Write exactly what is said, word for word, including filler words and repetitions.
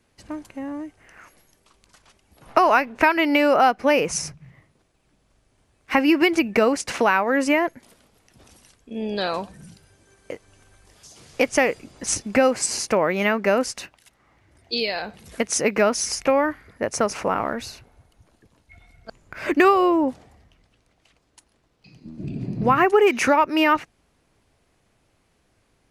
Oh, I found a new uh, place. Have you been to Ghost Flowers yet? No. It, it's a ghost store, you know, Ghost? Yeah. It's a ghost store that sells flowers. No! Why would it drop me off?